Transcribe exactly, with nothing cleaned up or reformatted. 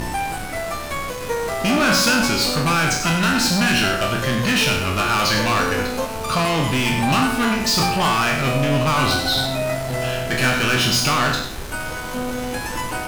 U S Census provides a nice measure of the condition of the housing market, called the monthly supply of new houses. The calculation starts